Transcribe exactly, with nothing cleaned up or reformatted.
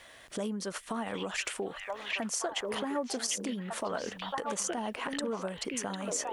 Flames of fire rushed forth, and such clouds of steam followed that the stag had to avert its eyes.